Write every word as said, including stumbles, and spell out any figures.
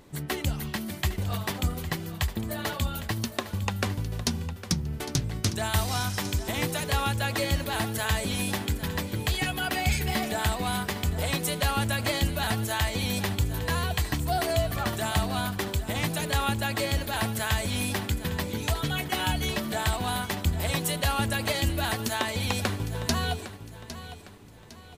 Dawa, ain't a dawa again, batai. Yeah, my baby. Dawa, ain't a dawa again, batai. Forever. Dawa, ain't a dawa again, batai. You are my darling. Dawa, ain't a dawa again, batai.